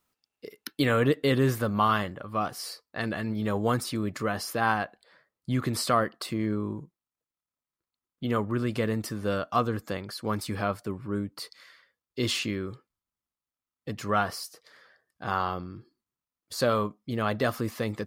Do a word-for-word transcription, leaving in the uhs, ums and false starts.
you know, it it is the mind of us. And, and, you know, once you address that, you can start to, you know, really get into the other things once you have the root issue addressed. Um, so, you know, I definitely think that